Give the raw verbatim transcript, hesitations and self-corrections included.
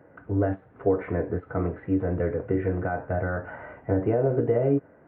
less fortunate this coming season. Their division got better. And at the end of the day,